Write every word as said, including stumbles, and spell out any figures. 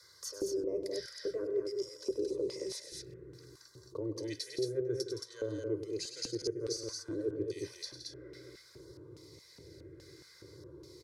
Zahl weg und damit Tipps und helfen. Konkret, wo hättest du dir gewünscht, dass die Person eine Idee hat?